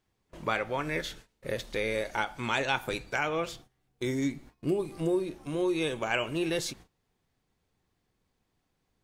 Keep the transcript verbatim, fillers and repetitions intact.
barbones, este, a, mal afeitados y muy, muy, muy eh, varoniles.